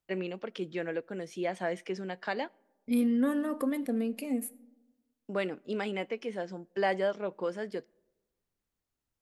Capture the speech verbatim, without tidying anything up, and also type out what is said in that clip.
termino porque yo no lo conocía. ¿Sabes qué es una cala? Y no, no, coméntame qué es. Bueno, imagínate que esas son playas rocosas. Yo